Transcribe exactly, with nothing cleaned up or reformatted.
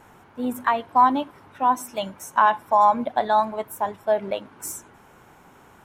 These ionic crosslinks are formed along with sulfur links.